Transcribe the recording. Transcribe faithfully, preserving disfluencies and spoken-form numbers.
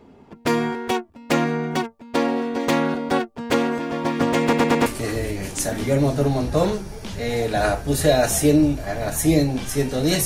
Eh, se alivió el motor un montón, eh, la puse a cien, a cien, ciento diez.